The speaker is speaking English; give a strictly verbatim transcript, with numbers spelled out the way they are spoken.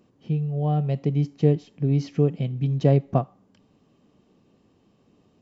Hinghwa Methodist Church Lewis Road and Binjai Park